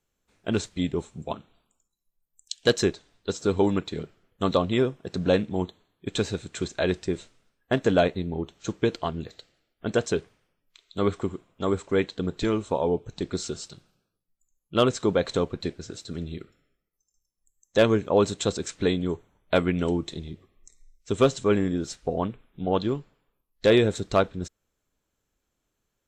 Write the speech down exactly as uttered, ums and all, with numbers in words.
and a speed of one. That's it. That's the whole material. Now down here at the blend mode, you just have to choose additive, and the lighting mode should be at unlit. And that's it. Now we've, now we've created the material for our particle system. Now let's go back to our particle system in here. Then we'll also just explain you every node in here. So first of all, you need a spawn module. There you have to type in a